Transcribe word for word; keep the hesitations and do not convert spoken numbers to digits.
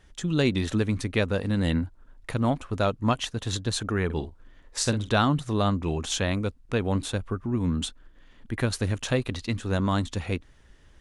Two ladies living together in an inn cannot, without much that is disagreeable, send down to the landlord saying that they want separate rooms, because they have taken it into their minds to hate